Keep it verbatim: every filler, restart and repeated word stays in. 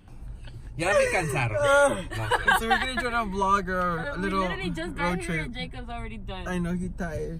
Ya me cansaron. So we're gonna join our vlog or a little we literally just got road here trip. And Jacob's already done. I know, he's tired.